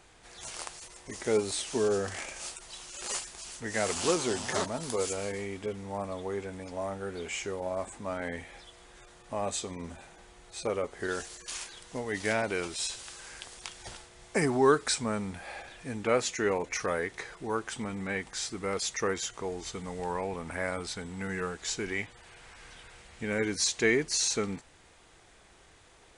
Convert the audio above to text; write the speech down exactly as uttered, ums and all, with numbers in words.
because we're we got a blizzard coming, but I didn't want to wait any longer to show off my awesome setup here. What we got is a Worksman industrial trike. Worksman makes the best tricycles in the world and has in New York City, United States, and